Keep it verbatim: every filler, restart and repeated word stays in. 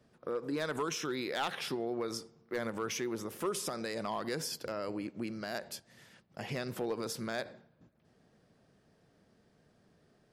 Uh, the anniversary actual was anniversary was the first Sunday in August. Uh, we we met. A handful of us met.